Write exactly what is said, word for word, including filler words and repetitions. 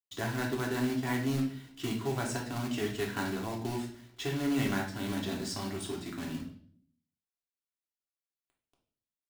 دهنتو بدن کردیم. کیکو وسط آن کرکر خنده ها گفت چرا نمیای متنای مجله سان رو صوتی کنیم؟